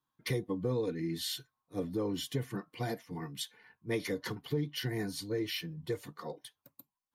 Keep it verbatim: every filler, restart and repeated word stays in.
capabilities of those different platforms make a complete translation difficult.